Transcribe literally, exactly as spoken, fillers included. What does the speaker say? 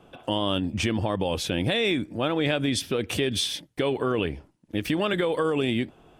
on Jim Harbaugh saying, hey, why don't we have these uh, kids go early? If you want to go early, you,